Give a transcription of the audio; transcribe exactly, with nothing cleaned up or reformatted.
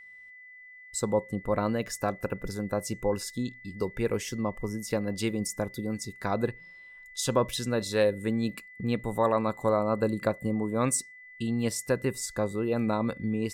Sobotni poranek, start reprezentacji Polski i dopiero siódma pozycja na dziewięć startujących kadr. Trzeba przyznać, że wynik nie powala na kolana, delikatnie mówiąc, i niestety wskazuje nam miejsce